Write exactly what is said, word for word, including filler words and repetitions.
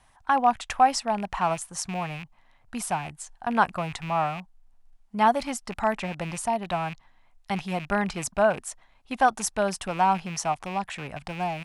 I walked twice around the palace this morning. Besides, I'm not going tomorrow." Now that his departure had been decided on, and he had burned his boats, he felt disposed to allow himself the luxury of delay.